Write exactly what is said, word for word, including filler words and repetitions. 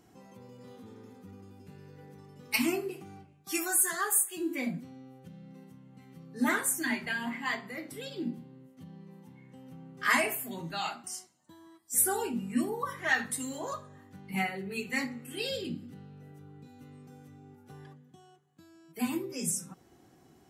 And he was asking them, last night I had the dream. I forgot. So you have to tell me the dream. Then this